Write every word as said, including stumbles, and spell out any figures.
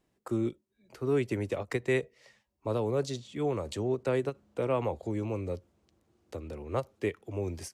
く、届いてみて開けてまだ同じような状態だったら、まあこういうもんだったんだろうなって思うんです